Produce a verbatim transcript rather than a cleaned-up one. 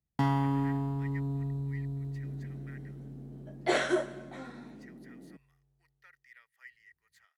छेउछाउसम्म उत्तरतिर फैलिएको छ।